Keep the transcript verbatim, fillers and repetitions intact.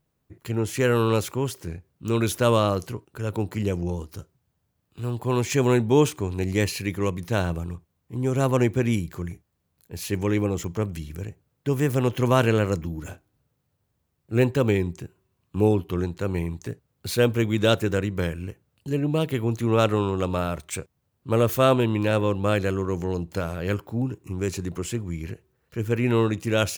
che non si erano nascoste, non restava altro che la conchiglia vuota. Non conoscevano il bosco né gli esseri che lo abitavano, ignoravano i pericoli e se volevano sopravvivere dovevano trovare la radura. Lentamente, molto lentamente, sempre guidate da ribelle, le lumache continuarono la marcia, ma la fame minava ormai la loro volontà e alcune, invece di proseguire, preferirono ritirarsi